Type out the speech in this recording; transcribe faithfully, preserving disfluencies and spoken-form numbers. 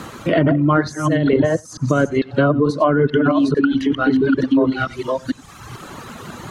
Adam Marsalis, but uh, was ordered to leave the country by the Napoleon.